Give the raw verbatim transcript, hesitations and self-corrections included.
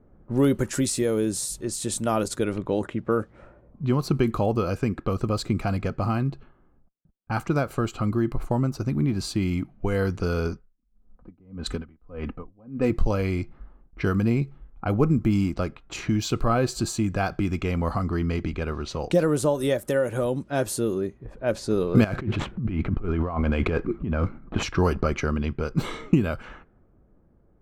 Rui Patricio is is just not as good of a goalkeeper. You know what's a big call that I think both of us can kind of get behind? After that first Hungary performance, I think we need to see where the the game is going to be played. But when they play Germany, I wouldn't be like too surprised to see that be the game where Hungary maybe get a result. Get a result, yeah, if they're at home. Absolutely. Absolutely. I mean, I could just be completely wrong and they get, you know, destroyed by Germany, but, you know,